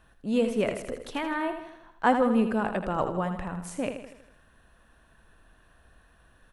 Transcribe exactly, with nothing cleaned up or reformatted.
Yes, yes, but can I? I've only got about one pound six.